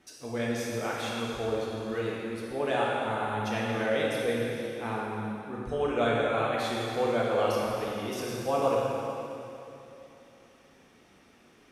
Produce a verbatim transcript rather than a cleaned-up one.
Awareness of action report is brilliant. It was brought out uh, in January. It's been um, reported over, uh, actually reported over the last couple of years. So there's quite a lot of